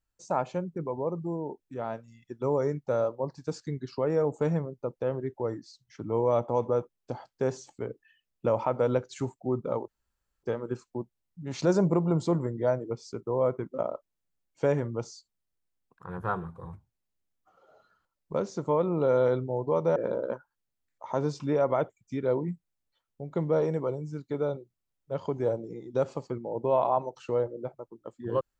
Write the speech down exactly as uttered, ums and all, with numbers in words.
بس عشان تبقى برضو يعني اللي هو إيه، انت مالتي تاسكينج شويه وفاهم انت بتعمل ايه كويس، مش اللي هو تقعد بقى تحتاس في لو حد قال لك تشوف كود او تعمل ايه في كود. مش لازم بروبلم سولفنج يعني، بس اللي هو تبقى فاهم بس. انا فاهمك اه. بس فهو ال- الموضوع ده حاسس ليه ابعاد كتير قوي. ممكن بقى ايه نبقى ننزل كده ناخد يعني لفه في الموضوع اعمق شويه من اللي احنا كنا فيها خلاص، دي.